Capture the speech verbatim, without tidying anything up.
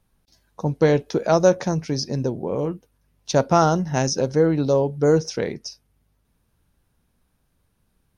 Compared to other countries in the world, Japan has a very low birth rate.